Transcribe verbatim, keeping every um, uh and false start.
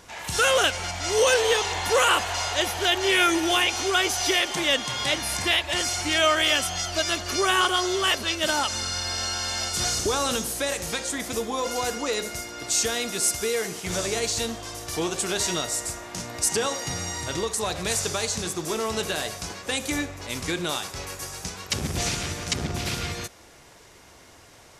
Philip William Brough is the new wank race champion, and Stack is furious, but the crowd are lapping it up. Well, an emphatic victory for the World Wide Web, but shame, despair and humiliation for the traditionists. Still, it looks like masturbation is the winner on the day. Thank you and good night.